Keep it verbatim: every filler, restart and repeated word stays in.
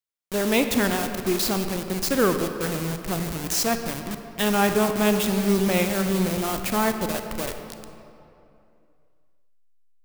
There may turn out to be something considerable for him that comes in second, and I don't mention who may or who may not try for that place.